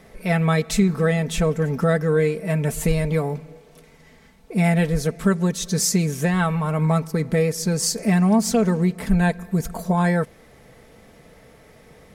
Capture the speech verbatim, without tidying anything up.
and my two grandchildren, Gregory and Nathaniel. And it is a privilege to see them on a monthly basis and also to reconnect with choir.